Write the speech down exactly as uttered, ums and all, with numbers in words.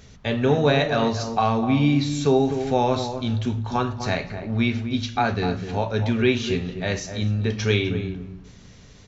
And nowhere else are we so forced into contact with each other for a duration as in the train.